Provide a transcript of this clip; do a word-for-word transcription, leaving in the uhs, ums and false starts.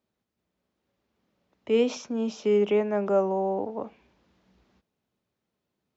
песни сиреноголового